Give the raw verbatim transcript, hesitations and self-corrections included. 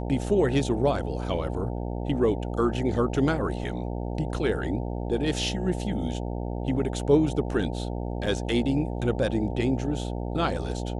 Before his arrival, however, he wrote urging her to marry him, declaring that if she refused, he would expose the prince as aiding and abetting dangerous nihilists